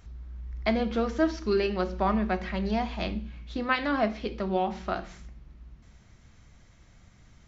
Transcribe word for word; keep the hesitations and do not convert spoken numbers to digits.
and if Joseph Schooling was born with a tinier hand he might not have hit the wall first